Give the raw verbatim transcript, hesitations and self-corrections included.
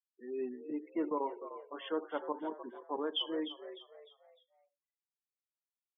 Miejskiego Ośrodka Pomocy Społecznej